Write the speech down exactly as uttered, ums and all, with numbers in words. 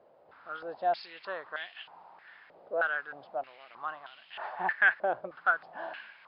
Those are the chances you take, right? Glad I didn't spend a lot of money on it. But